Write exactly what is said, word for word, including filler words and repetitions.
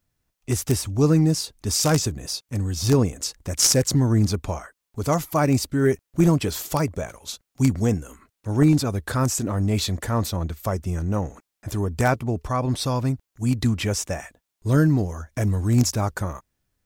It's this willingness, decisiveness, and resilience that sets Marines apart. With our fighting spirit, we don't just fight battles, we win them. Marines are the constant our nation counts on to fight the unknown. And through adaptable problem solving, we do just that. Learn more at marines dot com.